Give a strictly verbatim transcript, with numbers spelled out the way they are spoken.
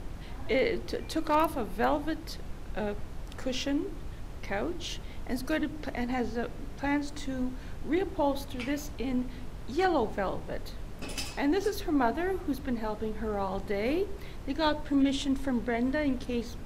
It t- took off a velvet uh, cushion couch and is going to p- and has uh, plans to reupholster this in yellow velvet. And this is her mother, who's been helping her all day. They got permission from Brenda in case